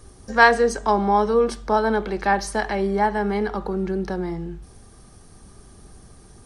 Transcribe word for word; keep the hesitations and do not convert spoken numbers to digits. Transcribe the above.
Les bases o mòduls poden aplicar-se aïlladament o conjuntament.